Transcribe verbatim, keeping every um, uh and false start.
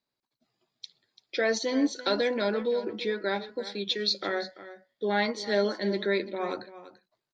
Dresden's other notable geographical features are Blind Hill and the Great Bog.